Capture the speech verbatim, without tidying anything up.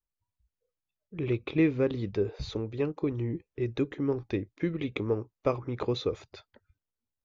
Les clés valides sont bien connues et documentées publiquement par Microsoft.